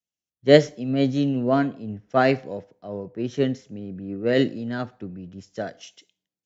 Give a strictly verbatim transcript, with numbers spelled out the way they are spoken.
Just imagine one in five of our patients may be well enough to be discharged.